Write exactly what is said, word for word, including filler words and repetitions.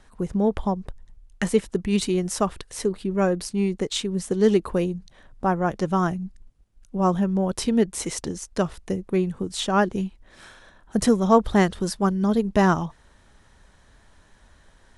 with more pomp, as if the beauty in soft silky robes knew that she was the Lily Queen by right divine, while her more timid sisters doffed their green hoods shyly, until the whole plant was one nodding bough.